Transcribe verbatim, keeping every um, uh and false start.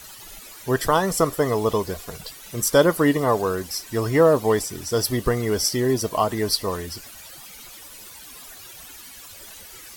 We're trying something a little different. Instead of reading our words, you'll hear our voices as we bring you a series of audio stories.